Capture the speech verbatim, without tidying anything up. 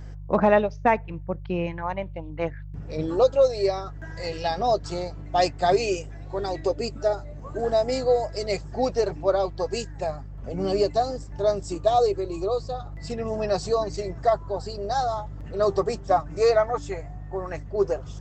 Ojalá los saquen porque no van a entender. El otro día, en la noche, Paiscaví, con autopista, un amigo en scooter por autopista, en una vía tan transitada y peligrosa, sin iluminación, sin casco, sin nada, en la autopista, diez de la noche, con un scooter.